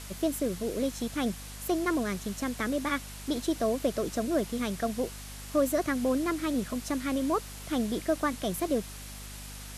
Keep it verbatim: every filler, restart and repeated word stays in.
Phiên xử vụ Lê Chí Thành, sinh năm một nghìn chín trăm tám mươi ba, bị truy tố về tội chống người thi hành công vụ. Hồi giữa tháng bốn năm hai nghìn không trăm hai mươi mốt, Thành bị cơ quan cảnh sát điều